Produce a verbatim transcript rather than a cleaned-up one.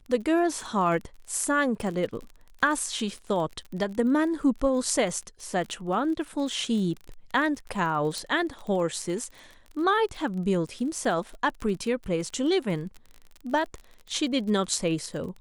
The girl's heart sank a little as she thought that the man who possessed such wonderful sheep and cows and horses might have built himself a prettier place to live in, but she did not say so.